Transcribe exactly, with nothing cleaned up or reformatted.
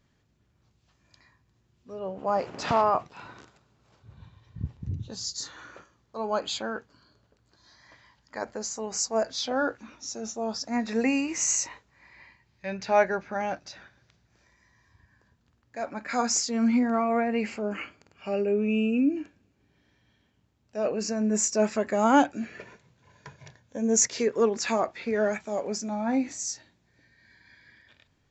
little white top, just a little white shirt. Got this little sweatshirt, it says Los Angeles in tiger print. Got my costume here already for Halloween. That was in the stuff I got. Then this cute little top here I thought was nice.